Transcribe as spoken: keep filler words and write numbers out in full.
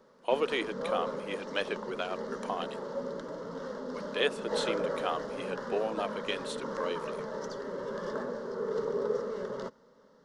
Poverty had come, he had met it without repining. When death had seemed to come, he had borne up against it bravely.